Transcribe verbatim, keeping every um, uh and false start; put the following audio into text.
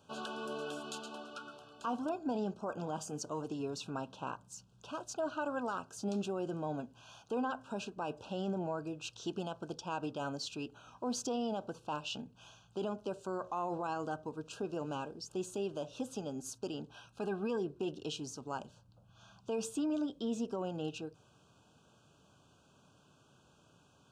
I've learned many important lessons over the years from my cats. Cats know how to relax and enjoy the moment. They're not pressured by paying the mortgage, keeping up with the tabby down the street, or staying up with fashion. They don't get their fur all riled up over trivial matters. They save the hissing and spitting for the really big issues of life. Their seemingly easygoing nature